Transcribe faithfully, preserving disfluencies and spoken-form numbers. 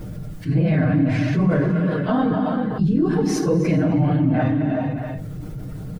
There, I'm sure. Um, you have spoken on...